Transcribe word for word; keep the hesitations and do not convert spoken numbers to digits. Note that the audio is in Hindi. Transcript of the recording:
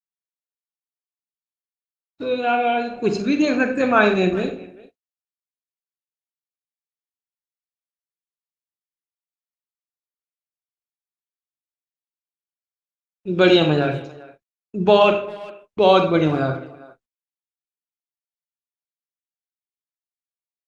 तो यार कुछ भी देख सकते हैं मायने में। बढ़िया मजाक, बहुत बहुत बढ़िया मजाक।